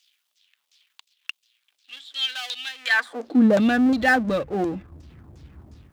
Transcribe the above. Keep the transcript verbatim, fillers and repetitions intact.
Nusrɔ̃lawo meya suku le memiɖagbe o.